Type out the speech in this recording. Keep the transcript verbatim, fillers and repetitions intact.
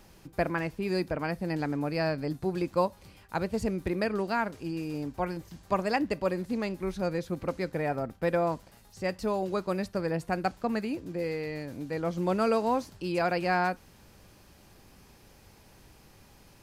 permanecido y permanecen en la memoria del público, a veces en primer lugar y por, por delante, por encima incluso de su propio creador. Pero se ha hecho un hueco en esto del stand-up comedy, de, de los monólogos, y ahora ya